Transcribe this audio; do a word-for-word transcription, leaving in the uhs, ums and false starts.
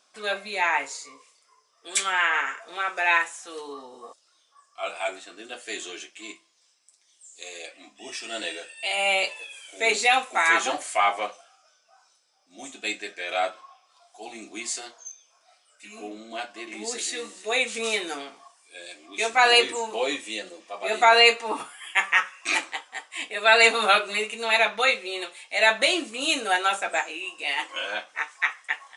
tua viagem. Um abraço. A Alexandrina fez hoje aqui é, um bucho, né, nega? É, com, feijão com fava. Feijão fava, muito bem temperado, com linguiça. Ficou hum, uma delícia. Bucho boivino. É, bucho eu falei boi, pro... boivino. Eu falei pro... eu falei pro Valdomiro que não era boivino, era bem-vindo a nossa barriga. É.